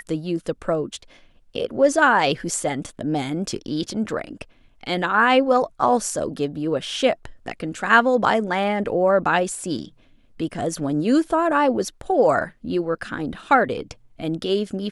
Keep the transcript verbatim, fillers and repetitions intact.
the youth approached. "It was I who sent the men to eat and drink, and I will also give you a ship that can travel by land or by sea, because when you thought I was poor, you were kind-hearted and gave me